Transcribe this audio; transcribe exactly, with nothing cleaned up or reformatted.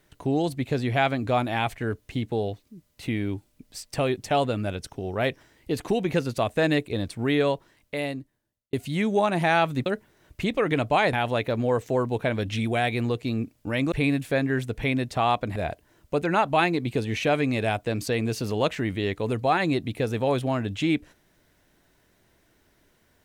cool is because you haven't gone after people to tell tell them that it's cool, right? It's cool because it's authentic and it's real. And if you want to have the people are going to buy it, have like a more affordable kind of a G-Wagon looking Wrangler, painted fenders, the painted top and that. But they're not buying it because you're shoving it at them saying this is a luxury vehicle. They're buying it because they've always wanted a Jeep.